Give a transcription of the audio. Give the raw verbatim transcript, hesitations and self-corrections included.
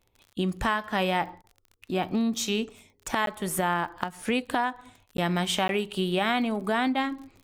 mpaka ya, ya nchi tatu za Afrika ya Mashariki, yaani Uganda,